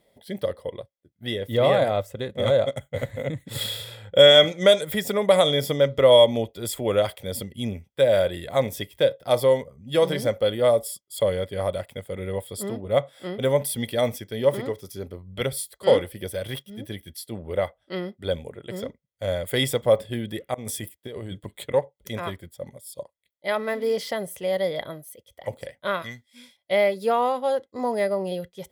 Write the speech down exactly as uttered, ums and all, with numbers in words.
också inte har kollat. Vi är fler. Ja, ja absolut. Ja, ja. Men finns det någon behandling som är bra mot svåra akne som inte är i ansiktet? Alltså jag till mm. exempel, jag sa ju att jag hade akne för och det var ofta mm. stora. Mm. Men det var inte så mycket i ansiktet. Jag fick mm. ofta till exempel bröstkorg mm. fick jag säga riktigt, mm. riktigt stora mm. blämmor liksom. Mm. För jag gissar på att hud i ansikte och hud på kropp är inte ja. riktigt samma sak. Ja, men vi är känsligare i ansiktet. Okej. Okay. Ja. Mm. Jag har många gånger gjort jätte